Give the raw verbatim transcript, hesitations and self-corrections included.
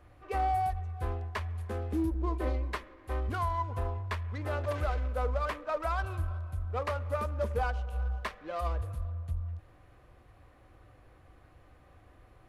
Get you for me. No, we never run, go run, go run, go run from the flash, Lord.